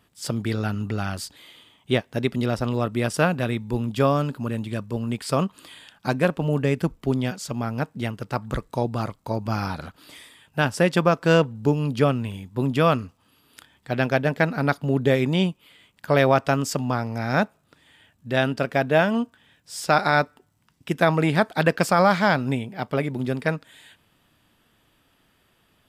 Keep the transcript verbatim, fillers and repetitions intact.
sembilan belas. Ya, tadi penjelasan luar biasa dari Bung John, kemudian juga Bung Nixon, agar pemuda itu punya semangat yang tetap berkobar-kobar. Nah, saya coba ke Bung John nih. Bung John, kadang-kadang kan anak muda ini kelewatan semangat, dan terkadang saat kita melihat ada kesalahan nih, apalagi Bung John kan